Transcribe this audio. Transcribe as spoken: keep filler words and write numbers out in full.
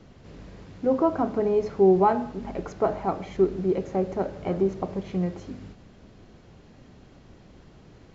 local companies who want expert help should be excited at this opportunity